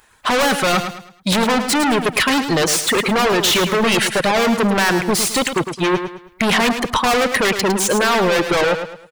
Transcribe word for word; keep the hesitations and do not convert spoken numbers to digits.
However, you will do me the kindness to acknowledge your belief that I am the man who stood with you behind the parlor curtains an hour ago,